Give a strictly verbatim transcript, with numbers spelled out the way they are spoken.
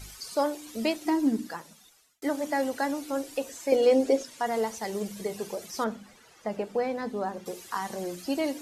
son beta-glucanos. Los beta-glucanos son excelentes para la salud de tu corazón, ya que pueden ayudarte a reducir el